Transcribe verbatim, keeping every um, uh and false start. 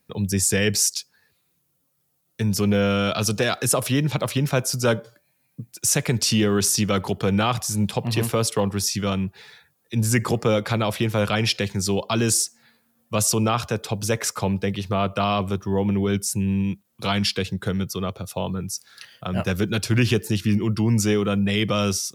um sich selbst in so eine, also der ist auf jeden Fall, auf jeden Fall zu dieser Second-Tier-Receiver-Gruppe nach diesen Top-Tier-First-Round-Receivern. In diese Gruppe kann er auf jeden Fall reinstechen. So alles, was so nach der Top sechs kommt, denke ich mal, da wird Roman Wilson reinstechen können mit so einer Performance. Ähm, ja. Der wird natürlich jetzt nicht wie ein Odunze oder Neighbors